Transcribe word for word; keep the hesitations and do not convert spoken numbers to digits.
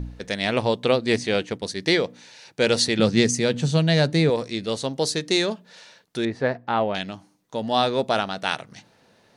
que tenían los otros dieciocho positivos. Pero si los dieciocho son negativos y dos son positivos, tú dices, ah, bueno, ¿cómo hago para matarme?